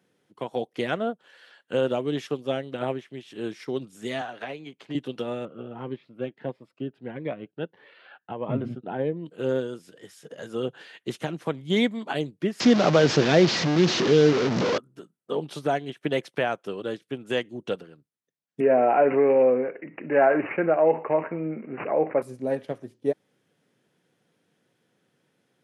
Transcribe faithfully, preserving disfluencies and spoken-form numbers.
koche auch gerne. Äh, da würde ich schon sagen, da habe ich mich, äh, schon sehr reingekniet und da, äh, habe ich 'n sehr krasse Skills mir angeeignet. Aber alles Mhm. in allem, äh, es ist also, ich kann von jedem ein bisschen, aber es reicht nicht, äh, d um zu sagen, ich bin Experte oder ich bin sehr gut da drin. Ja, also, ja, ich finde auch, Kochen ist auch was ich leidenschaftlich ger